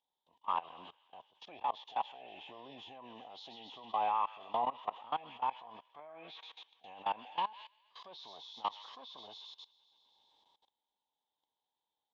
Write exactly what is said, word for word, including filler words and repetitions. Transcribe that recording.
Island at the Treehouse Cafe as you'll leave him uh, singing Kumbaya for the moment, but I'm back on the prairies, and I'm at Chrysalis. Now, Chrysalis